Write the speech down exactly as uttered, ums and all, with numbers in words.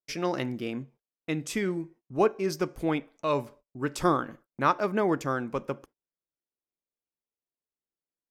traditional endgame? And two, what is the point of return? Not of no return, but the